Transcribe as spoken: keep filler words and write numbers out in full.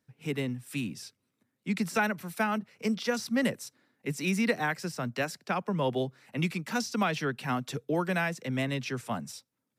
hidden fees. You can sign up for Found in just minutes. It's easy to access on desktop or mobile, and you can customize your account to organize and manage your funds.